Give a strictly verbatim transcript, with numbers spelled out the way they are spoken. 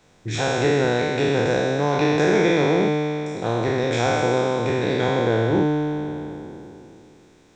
مش عارف